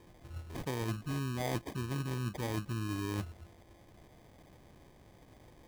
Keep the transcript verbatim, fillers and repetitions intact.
I do not really enjoy the